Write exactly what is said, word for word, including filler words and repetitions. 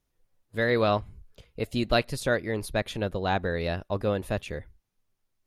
Very well. If you'd like to start your inspection of the lab area, I'll go and fetch her.